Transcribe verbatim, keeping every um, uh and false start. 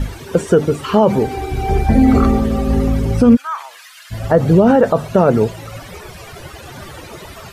قصة أصحابه، صناعه، أدوار أبطاله.